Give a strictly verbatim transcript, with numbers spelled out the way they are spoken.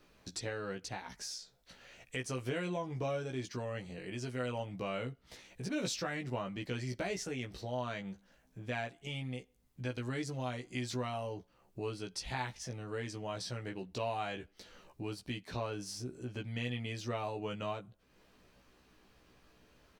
terror attacks. It's a very long bow that he's drawing here. It is a very long bow. It's a bit of a strange one because he's basically implying that in that the reason why Israel was attacked and the reason why so many people died was because the men in Israel were not